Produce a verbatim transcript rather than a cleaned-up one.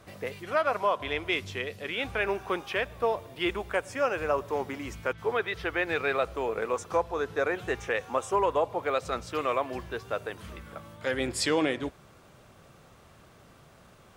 Il radar mobile invece rientra in un concetto di educazione dell'automobilista. Come dice bene il relatore, lo scopo deterrente c'è, ma solo dopo che la sanzione o la multa è stata inflitta. Prevenzione, educazione.